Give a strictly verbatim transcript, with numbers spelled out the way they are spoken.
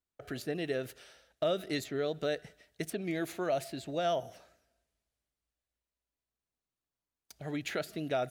representative of Israel, but it's a mirror for us as well. Are we trusting God's